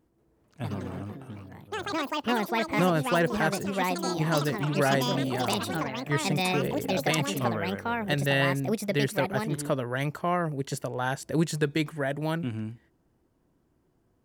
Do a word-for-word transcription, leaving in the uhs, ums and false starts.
I don't know. I don't, I don't know. No, it's Flight of Passage. No, it's Flight of Passage. You ride the, you know, that you ride the, uh, Banshee. You're synced to a Banshee. The Rancor, and then which is the there's the, I think it's called the Rancor, which is the last, which is the big red one. Mm-hmm.